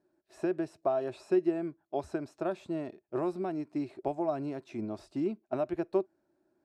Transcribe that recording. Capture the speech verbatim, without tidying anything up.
v sebe spájaš sedem, osem strašne rozmanitých povolaní a činností a napríklad to